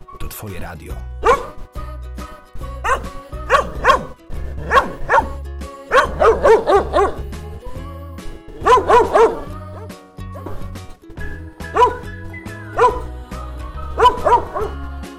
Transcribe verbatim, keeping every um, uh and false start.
To twoje radio.